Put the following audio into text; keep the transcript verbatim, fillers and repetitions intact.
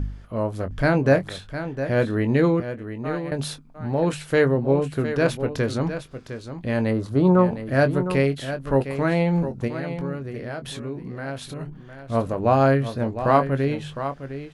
of the Pandects had renewed alliance most favorable to despotism, and his venal advocates proclaimed the emperor the absolute master of the lives and properties